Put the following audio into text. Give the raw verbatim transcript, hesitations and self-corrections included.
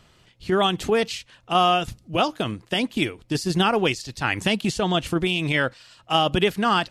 here on Twitch, uh, welcome. Thank you. This is not a waste of time. Thank you so much for being here. Uh, but if not,